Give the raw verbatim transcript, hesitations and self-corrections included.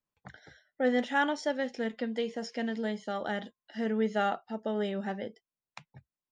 Roedd yn rhan o sefydlu'r Gymdeithas Genedlaethol er hyrwyddo pobl liw hefyd.